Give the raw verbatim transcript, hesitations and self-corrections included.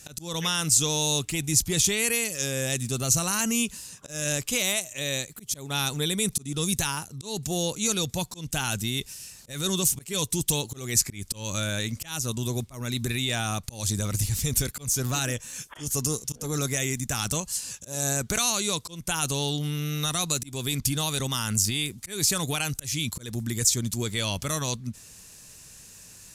il tuo romanzo Che dispiacere, eh, edito da Salani, eh, che è, eh, qui c'è una, un elemento di novità, dopo, io le ho un po' contati, è venuto perché io ho tutto quello che hai scritto eh, in casa, ho dovuto comprare una libreria apposita praticamente per conservare tutto, tu, tutto quello che hai editato, eh, però io ho contato una roba tipo ventinove romanzi, credo che siano quarantacinque le pubblicazioni tue che ho, però no,